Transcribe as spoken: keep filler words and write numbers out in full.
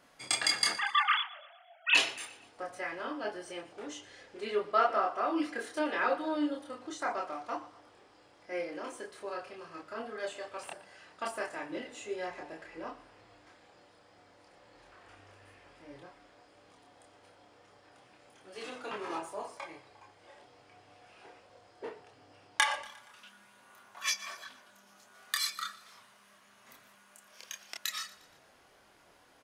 تاعنا لا دوزيام كوش نديرو بطاطا والكفته ونعاودو نوطخ كوش تاع بطاطا. هاي هنا نستفوها كيما هكا، نديرو لها شويه قرصه قرصه تاع ملح، شويه حبه كحله. هاي هنا نزيدو نكملو لاصوص. هاي